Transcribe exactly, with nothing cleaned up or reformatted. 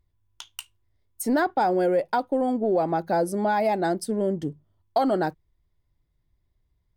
Tinapa nwere akụrụngwa ụwa maka azụmahịa na ntụrụndụ, ọ nọ na